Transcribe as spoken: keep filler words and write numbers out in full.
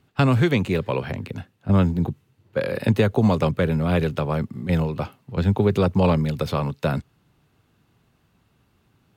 Hän on hyvin kilpailuhenkinen. Hän on niin kuin, en tiedä kummalta on perinnyt, äidiltä vai minulta. Voisin kuvitella, että molemmilta saanut tämän.